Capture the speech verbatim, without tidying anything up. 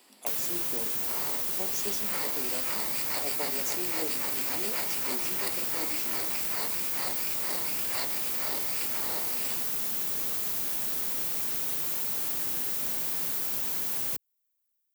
Al seu torn, pot ser cinematogràfic o per la seua difusió exclusiva per televisió.